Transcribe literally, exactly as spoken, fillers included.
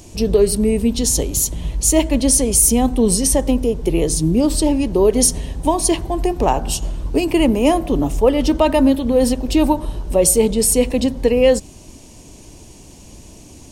de dois mil e vinte e seis. Cerca de seiscentos e setenta e três mil servidores vão ser contemplados. O incremento na folha de pagamento do Executivo vai ser de cerca de treze